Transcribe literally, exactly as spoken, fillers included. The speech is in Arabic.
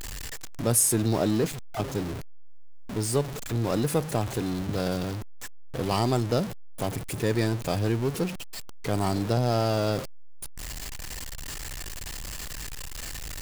بس المؤلفة بتاعت ال... بالظبط المؤلفة بتاعت ال... العمل ده، بتاعت الكتاب يعني بتاع هاري بوتر، كان عندها